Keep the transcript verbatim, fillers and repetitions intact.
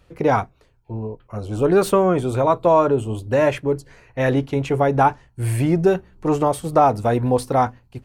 criar o, as visualizações, os relatórios, os dashboards, é ali que a gente vai dar vida para os nossos dados, vai mostrar que